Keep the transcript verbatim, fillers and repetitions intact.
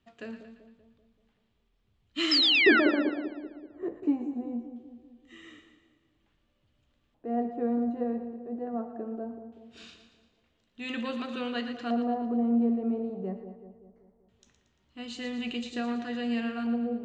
Pislik. Belki önce ödev hakkında. Düğünü bozmak zorundaydı. Tanrılar bunu engellemeliydi. Her şeyden önce geçici avantajdan yararlandım.